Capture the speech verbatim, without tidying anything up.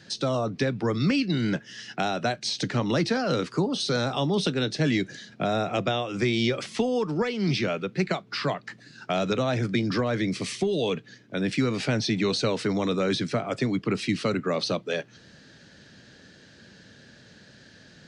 star Deborah Meaden. Uh, that's to come later, of course. Uh, I'm also going to tell you uh, about the Ford Ranger, the pickup truck uh, that I have been driving for Ford. And if you ever fancied yourself in one of those, in fact, I think we put a few photographs up there.